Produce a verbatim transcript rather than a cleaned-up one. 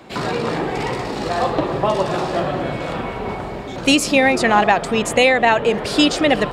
These hearings are not about tweets. They are about impeachment of the